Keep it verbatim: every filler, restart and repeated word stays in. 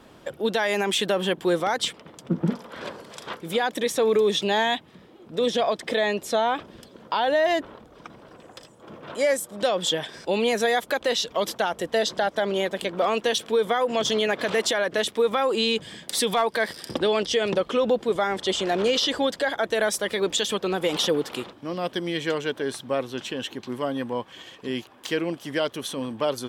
Udaje nam się dobrze pływać. Wiatry są różne, dużo odkręca, ale jest dobrze. U mnie zajawka też od taty, też tata mnie, tak jakby on też pływał, może nie na kadecie, ale też pływał i w Suwałkach dołączyłem do klubu, pływałem wcześniej na mniejszych łódkach, a teraz tak jakby przeszło to na większe łódki. No na tym jeziorze to jest bardzo ciężkie pływanie, bo kierunki wiatrów są bardzo